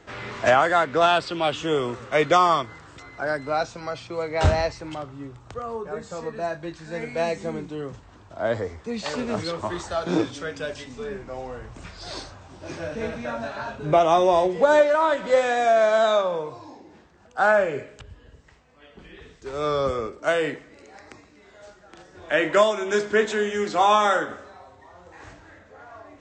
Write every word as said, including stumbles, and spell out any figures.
Hey, I got glass in my shoe. Hey, Dom. I got glass in my shoe. I got ass in my view. Bro, got a couple bad bitches crazy. in the bag coming through. Hey. This hey, shit is... We're going to freestyle to the Detroit Tech beats later. Don't worry. But I won't wait on you. Hey. Dude. Hey. Hey, Golden, this picture you use hard.